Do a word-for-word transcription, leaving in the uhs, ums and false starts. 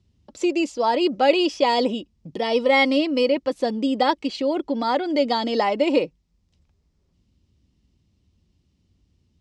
वापसी दी सोआरी बड़ी शैल ही। ड्राइवरै ने मेरे पसंदीदा किशोर कुमार हुंदे गाने लाए दे हे।